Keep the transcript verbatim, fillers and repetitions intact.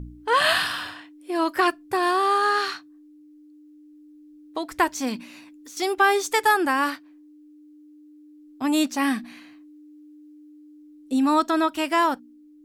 よかった。僕たち心配してたんだ。お兄ちゃん、妹の怪我を